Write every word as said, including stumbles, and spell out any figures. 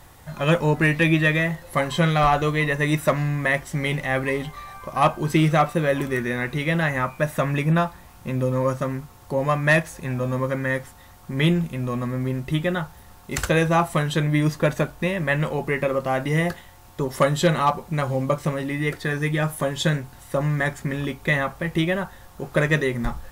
अगर ऑपरेटर की जगह फंक्शन लगा दोगे जैसे कि सम मैक्स मिन एवरेज, तो आप उसी हिसाब से वैल्यू दे देना, ठीक है ना। यहाँ पे सम लिखना, इन दोनों का सम, कोमा मैक्स, इन दोनों का मैक्स, मिन, इन दोनों में मिन, ठीक है ना। इस तरह से आप फंक्शन भी यूज़ कर सकते हैं। मैंने ऑपरेटर बता दिया है, तो फंक्शन आप अपना होमवर्क समझ लीजिए एक तरह से कि आप फंक्शन सम मैक्स मिन लिख के यहाँ पे, ठीक है ना, वो करके देखना।